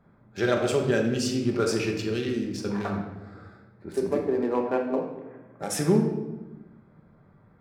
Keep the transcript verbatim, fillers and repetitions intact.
J'ai l'impression qu'il y a un missile qui est passé chez Thierry et ça me... C'est moi qui l'ai mis en place, non? Ah, c'est vous?